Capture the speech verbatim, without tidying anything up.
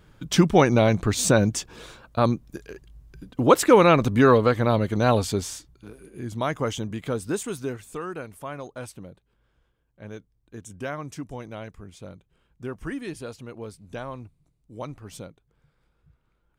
two point nine percent. Um, what's going on at the Bureau of Economic Analysis is my question, because this was their third and final estimate, and it, it's down two point nine percent. Their previous estimate was down one percent.